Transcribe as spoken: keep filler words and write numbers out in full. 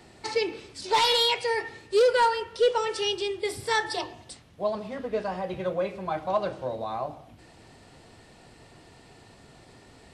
Straight answer, you go and keep on changing the subject. Well, I'm here because I had to get away from my father for a while.